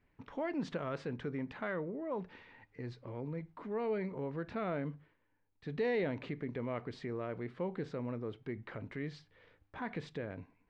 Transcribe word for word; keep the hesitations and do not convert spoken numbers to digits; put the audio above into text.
importance to us and to the entire world is only growing over time. Today on Keeping Democracy Alive, we focus on one of those big countries, Pakistan.